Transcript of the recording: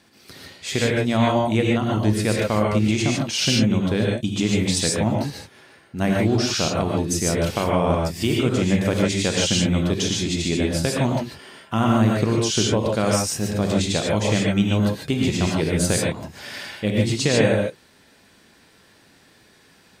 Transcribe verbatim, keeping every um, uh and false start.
Średnio jedna audycja trwała pięćdziesiąt trzy minuty i dziewięć sekund. Najdłuższa audycja trwała dwie godziny dwadzieścia trzy minuty trzydzieści jeden sekund, a najkrótszy podcast dwadzieścia osiem minut pięćdziesiąt jeden sekund. Jak widzicie,